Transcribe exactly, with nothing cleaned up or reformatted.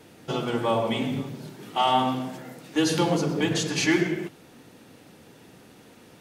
A little bit about me. Um, this film was a bitch to shoot.